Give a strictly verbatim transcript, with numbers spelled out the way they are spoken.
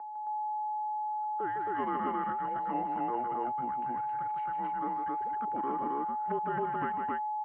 É isso, galera. Chegamos ao final do nosso podcast. Expectativas dessa temporada. Muito bem, muito bem.